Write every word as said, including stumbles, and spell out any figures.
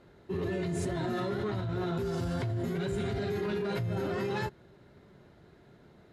bersama. Masih kita